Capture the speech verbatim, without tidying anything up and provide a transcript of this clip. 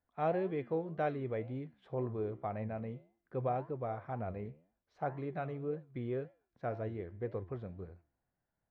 आरो बेखौ दालि बायदि सलबो बानायनानै गोबा गोबा हानानै साग्लिनानैबो बेयो जाजायो बेदरफोरजोंबो।